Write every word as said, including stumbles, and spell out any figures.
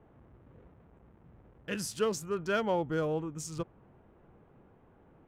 It's just the demo build. This is a